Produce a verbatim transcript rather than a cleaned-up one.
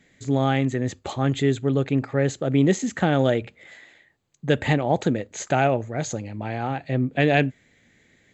lines and his punches were looking crisp. I mean, this is kind of like the penultimate style of wrestling in my eye. And, and, and